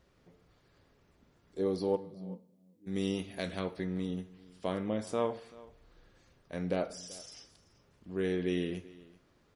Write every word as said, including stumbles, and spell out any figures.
it was all me and helping me find myself. And that's really